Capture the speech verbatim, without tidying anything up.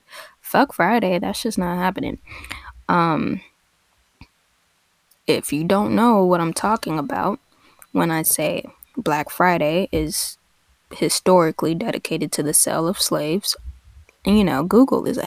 Fuck Friday. That's just not happening. Um, if you don't know what I'm talking about when I say Black Friday is historically dedicated to the sale of slaves, you know, Google is a